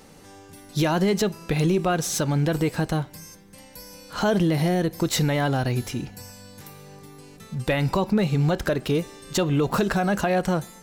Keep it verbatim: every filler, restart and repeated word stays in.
याद है जब पहली बार समंदर देखा था, हर लहर कुछ नया ला रही थी। बैंकॉक में हिम्मत करके जब लोकल खाना खाया था,